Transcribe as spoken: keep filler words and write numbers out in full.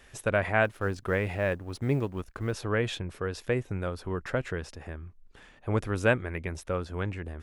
that I had for his grey head was mingled with commiseration for his faith in those who were treacherous to him, and with resentment against those who injured him.